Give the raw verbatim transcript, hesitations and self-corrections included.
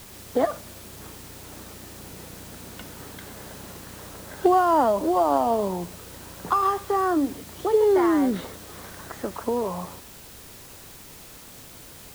Yeah. Whoa. Whoa. Awesome. Look at that. Looks so cool.